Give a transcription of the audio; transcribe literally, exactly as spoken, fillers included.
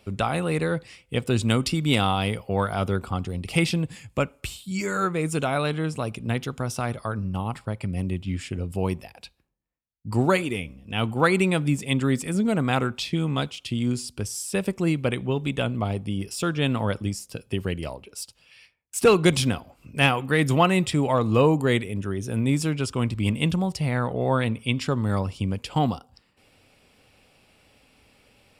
So dilator if there's no T B I or other contraindication, but pure vasodilators like nitroprusside are not recommended. You should avoid that. Grading. Now, grading of these injuries isn't going to matter too much to you specifically, but it will be done by the surgeon or at least the radiologist. Still good to know. Now, grades one and two are low-grade injuries, and these are just going to be an intimal tear or an intramural hematoma.